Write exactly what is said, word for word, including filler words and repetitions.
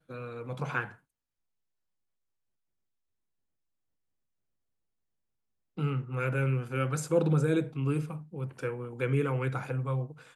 آه، مطروح عادي. امم ما ده بس برضه ما زالت نظيفه وت- وجميله وميتها حلوه،